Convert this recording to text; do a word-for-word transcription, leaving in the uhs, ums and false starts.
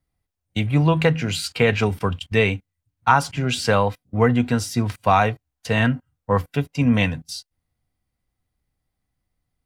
If you look at your schedule for today, ask yourself where you can steal five, ten, or fifteen minutes.